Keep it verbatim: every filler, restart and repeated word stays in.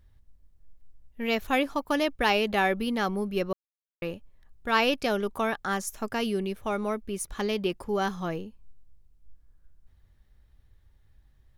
ৰেফাৰীসকলে প্ৰায়ে ডাৰ্বি নামও ব্যৱহাৰ কৰে, প্ৰায়ে তেওঁলোকৰ আঁচ থকা ইউনিফৰ্মৰ পিছফালে দেখুওৱা হয়।